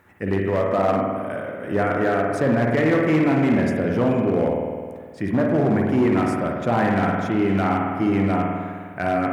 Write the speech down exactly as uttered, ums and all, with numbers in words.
Eli tuota, ja, ja sen näkee jo Kiinan nimestä, Zhongguo. Siis me puhumme Kiinasta, China, China, Kiina. Ää,